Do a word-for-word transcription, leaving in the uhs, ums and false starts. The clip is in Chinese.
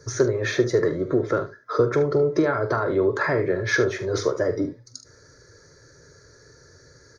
穆斯林世界的一部分和中东第二大犹太人社群的所在地。